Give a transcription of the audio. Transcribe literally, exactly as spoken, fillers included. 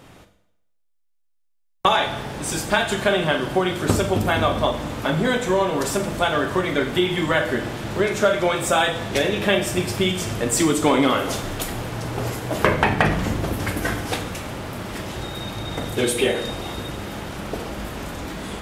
Hi, this is Patrick Cunningham reporting for Simple Plan dot com. I'm here in Toronto where Simple Plan are recording their debut record. We're going to try to go inside, get any kind of sneak peeks, and see what's going on. There's Pierre.